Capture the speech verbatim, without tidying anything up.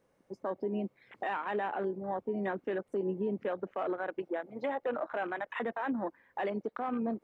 المستوطنين على المواطنين الفلسطينيين في الضفة الغربية. من جهة أخرى ما نتحدث عنه الانتقام من